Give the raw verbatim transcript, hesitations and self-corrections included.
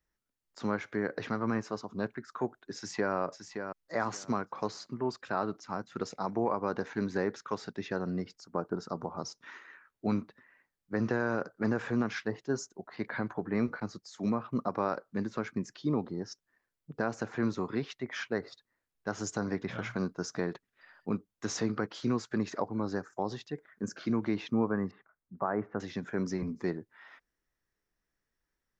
Zum Beispiel, ich meine, wenn man jetzt was auf Netflix guckt, ist es ja, ist es ja erstmal kostenlos. Klar, du zahlst für das Abo, aber der Film selbst kostet dich ja dann nichts, sobald du das Abo hast. Und wenn der, wenn der Film dann schlecht ist, okay, kein Problem, kannst du zumachen, aber wenn du zum Beispiel ins Kino gehst, da ist der Film so richtig schlecht, das ist dann wirklich Ja. verschwendetes Geld. Und deswegen bei Kinos bin ich auch immer sehr vorsichtig. Ins Kino gehe ich nur, wenn ich weiß, dass ich den Film sehen will.